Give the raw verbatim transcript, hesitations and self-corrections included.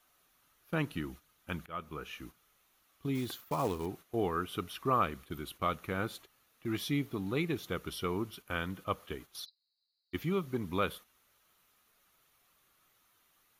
Thank you, and God bless you. Please follow or subscribe to this podcast to receive the latest episodes and updates. If you have been blessed